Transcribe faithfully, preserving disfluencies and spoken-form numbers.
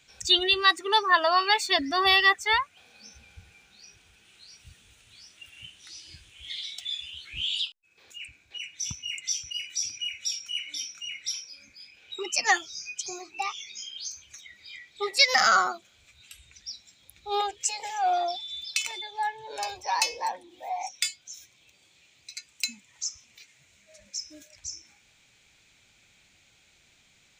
চিংড়ি মাছগুলো ভালোভাবে সেদ্ধ হয়ে গেছে। মুছে নাও, মুছে নাও, মুছে নাও, জল লাগবে।